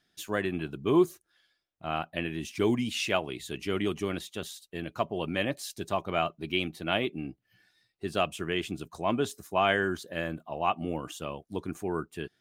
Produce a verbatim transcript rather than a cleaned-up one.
right into the booth, uh, and it is Jody Shelley. So Jody will join us just in a couple of minutes to talk about the game tonight and his observations of Columbus, the Flyers, and a lot more. So looking forward to